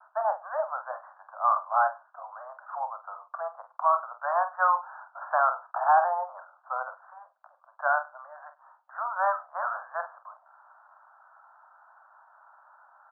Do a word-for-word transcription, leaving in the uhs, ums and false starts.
They had little interest into unlicensed domain before the click and plunk of the banjo, the sound of padding and thud of feet, keeping time to the music, drew them irresistibly.